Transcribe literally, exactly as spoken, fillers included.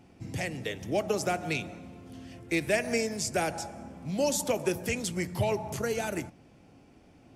Pendant. What does that mean? It then means that most of the things we call prayer